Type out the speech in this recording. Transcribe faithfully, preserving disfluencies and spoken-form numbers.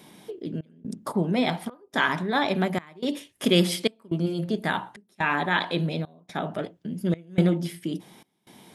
Mhmm, come affrontarla e magari crescere con un'identità più chiara e meno mhmm, me meno diffi